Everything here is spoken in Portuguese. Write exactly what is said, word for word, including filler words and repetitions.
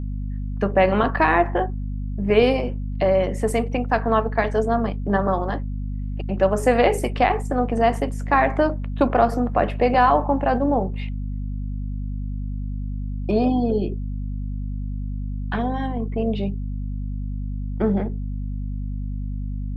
Tu pega uma carta, vê, é, você sempre tem que estar com nove cartas na, na mão, né? Então você vê se quer, se não quiser, você descarta que o próximo pode pegar ou comprar do monte. E. Ah, entendi. Uhum.